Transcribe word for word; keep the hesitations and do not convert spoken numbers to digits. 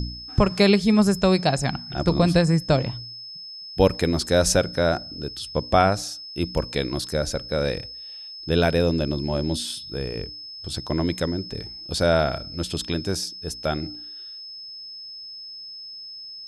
¿Por qué elegimos esta ubicación? Ah, Tú pues cuenta esa historia. Porque nos queda cerca de tus papás y porque nos queda cerca de, del área donde nos movemos de, pues, económicamente. O sea, nuestros clientes están